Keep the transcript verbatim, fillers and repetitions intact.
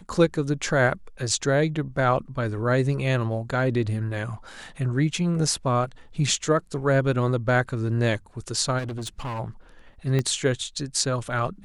click of the trap, as dragged about by the writhing animal, guided him now, and reaching the spot, he struck the rabbit on the back of the neck with the side of his palm, and it stretched itself out